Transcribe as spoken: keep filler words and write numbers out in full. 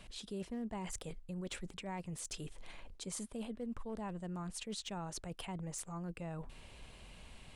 She gave him a basket in which were the dragon's teeth, just as they had been pulled out of the monster's jaws by Cadmus long ago.